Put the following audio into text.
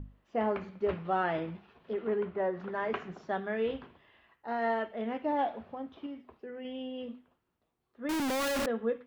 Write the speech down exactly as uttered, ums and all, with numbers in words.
sounds divine. It really does. Nice and summery. Uh, and I got one, two, three, three more of the whipped